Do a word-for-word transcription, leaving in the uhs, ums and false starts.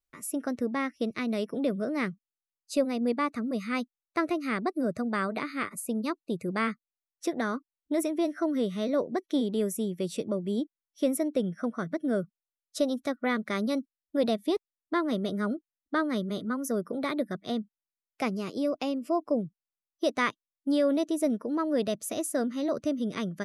sinh con thứ ba khiến ai nấy cũng đều ngỡ ngàng. Chiều ngày mười ba tháng mười hai, Tăng Thanh Hà bất ngờ thông báo đã hạ sinh nhóc tỷ thứ ba. Trước đó, nữ diễn viên không hề hé lộ bất kỳ điều gì về chuyện bầu bí, khiến dân tình không khỏi bất ngờ. Trên Instagram cá nhân, người đẹp viết: bao ngày mẹ ngóng, bao ngày mẹ mong rồi cũng đã được gặp em. Cả nhà yêu em vô cùng. Hiện tại, nhiều netizen cũng mong người đẹp sẽ sớm hé lộ thêm hình ảnh và